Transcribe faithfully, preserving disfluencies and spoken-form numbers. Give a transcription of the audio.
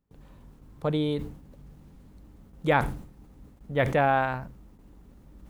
พอดีอยากอยากจะ